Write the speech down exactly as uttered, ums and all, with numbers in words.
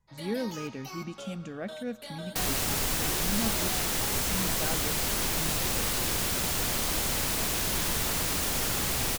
A year later, he became Director of Communications for the United States.